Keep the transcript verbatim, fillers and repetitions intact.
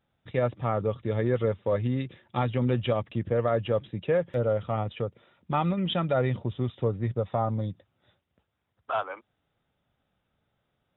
خیلی از پرداختی‌های رفاهی از جمله جاب کیپر و جاب سیکر ارائه خواهد شد. ممنون میشم در این خصوص توضیح بفرمایید. بله.